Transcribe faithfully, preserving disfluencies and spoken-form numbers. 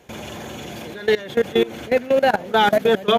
এখানে এসেছি আমরা আজকে সব